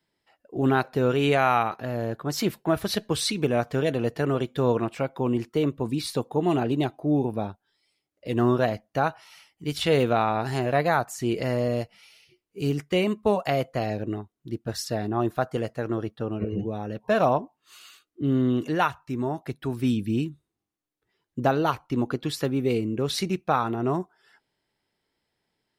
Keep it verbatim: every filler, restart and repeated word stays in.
una teoria, eh, come, sì, come fosse possibile la teoria dell'eterno ritorno, cioè con il tempo visto come una linea curva e non retta, diceva, eh, ragazzi, eh, il tempo è eterno di per sé, no? Infatti l'eterno ritorno è uguale, però mh, l'attimo che tu vivi, dall'attimo che tu stai vivendo, si dipanano